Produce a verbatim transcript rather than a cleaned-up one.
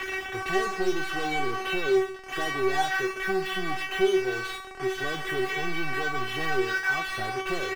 The tank made its way into the cave, dragging after two huge cables, which led to an engine-driven generator outside the cave.